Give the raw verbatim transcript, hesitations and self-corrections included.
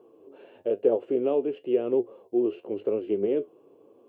Até ao final deste ano, os constrangimentos